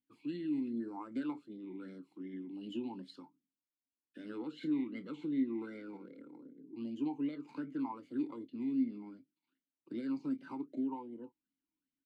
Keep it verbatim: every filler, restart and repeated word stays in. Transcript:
في عدالة في ال- في المنظومة نفسها. يعني ما يبقاش ال- ما يبقاش ال- المنظومة كلها بتخدم على فريق أو اتنين، و- تلاقي مثلا اتحاد الكورة ورابطة